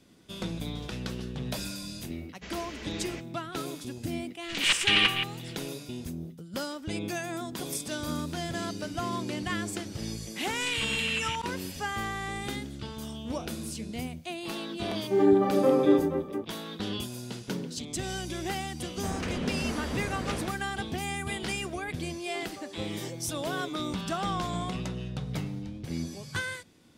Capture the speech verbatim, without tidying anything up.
I go to the jukebox to pick out a song. A lovely girl comes stumbling up along, and I said, hey, you're fine. What's your name? Yeah. She turned her head to look at me. My beer goggles were not apparently working yet, so I moved on.